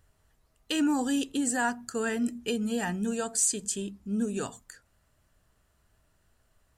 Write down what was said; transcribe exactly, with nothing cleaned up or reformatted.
Emory Isaac Cohen est né à New York City, New York.